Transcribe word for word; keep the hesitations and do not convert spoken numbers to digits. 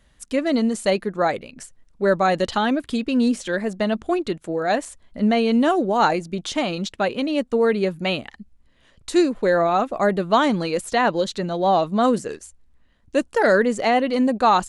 It's given in the sacred writings, whereby the time of keeping Easter has been appointed for us, and may in no wise be changed by any authority of man, two whereof are divinely established in the law of Moses. The third is added in the Gospel